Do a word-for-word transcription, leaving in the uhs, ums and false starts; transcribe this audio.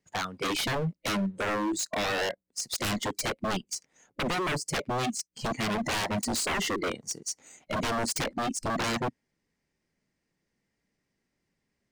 foundation, and those are substantial techniques. But then those techniques can kind of dive into social dances, and then those techniques can dive into